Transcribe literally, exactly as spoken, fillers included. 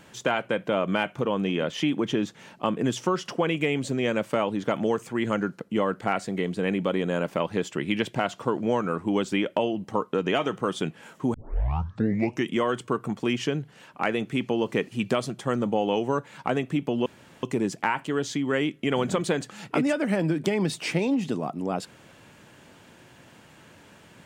stat that uh, Matt put on the uh, sheet, which is um, in his first twenty games in the N F L, he's got more three hundred yard passing games than anybody in N F L history. He just passed Kurt Warner, who was the old per- uh, the other person who look at yards per completion. I think people look at he doesn't turn the ball over. I think people look, look at his accuracy rate. You know, in some sense. On the other hand, the game has changed a lot in the last